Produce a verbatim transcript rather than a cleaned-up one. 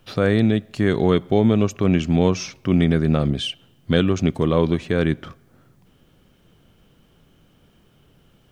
θα είναι και ο επόμενος τονισμός του Νίνε Δυνάμεις. Μέλος Νικολάου Δοχιαρίτου.